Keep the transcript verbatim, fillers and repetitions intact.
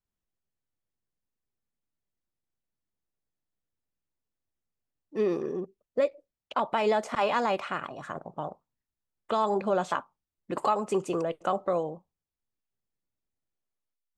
อืมแล้วออกไปแล้วใช้อะไรถ่ายอะค่ะน้องปองกล้องโทรศัพท์หรือกล้องจริงๆเลยกล้องโปร